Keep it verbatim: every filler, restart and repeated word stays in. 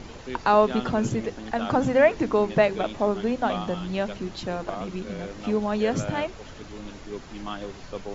I will be consider I'm considering to go back, but probably not in the near future, but maybe in a few more years' time.